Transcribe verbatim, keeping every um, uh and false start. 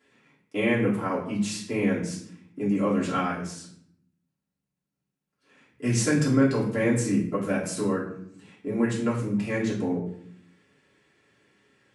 and of how each stands in the other's eyes. A sentimental fancy of that sort, in which nothing tangible